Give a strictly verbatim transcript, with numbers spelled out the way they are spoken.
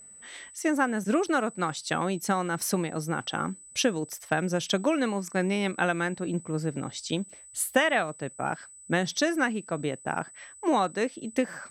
związane z różnorodnością i co ona w sumie oznacza, przywództwem ze szczególnym uwzględnieniem elementu inkluzywności, stereotypach, mężczyznach i kobietach, młodych i tych